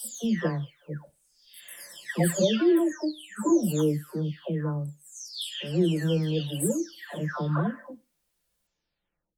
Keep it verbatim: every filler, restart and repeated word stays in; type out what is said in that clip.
и гаснет. На краю леса другой сын стоял. Жили в нем медведь, росомаха